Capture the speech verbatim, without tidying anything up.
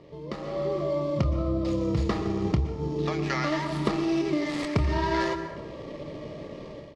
Sunshine.